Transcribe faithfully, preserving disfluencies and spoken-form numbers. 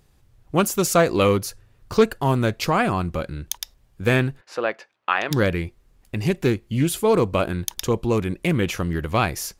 Once the site loads, click on the Try On button. Then select I am ready and hit the Use Photo button to upload an image from your device.